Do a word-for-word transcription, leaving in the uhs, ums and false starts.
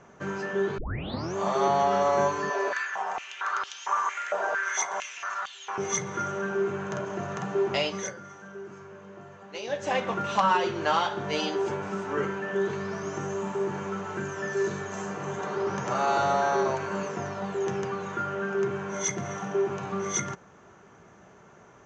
Um... Anchor. Name a type of pie not named for fruit. Um...